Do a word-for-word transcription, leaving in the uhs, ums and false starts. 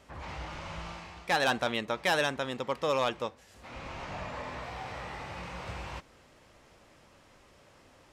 ¡Qué adelantamiento! ¡Qué adelantamiento por todo lo alto!